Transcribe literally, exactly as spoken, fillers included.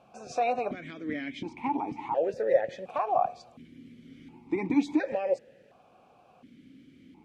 It doesn't say anything about how the reaction is catalyzed. How is the reaction catalyzed? The induced fit model